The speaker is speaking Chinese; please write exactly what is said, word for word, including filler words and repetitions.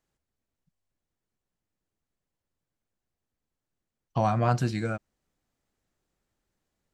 好玩吗？这几个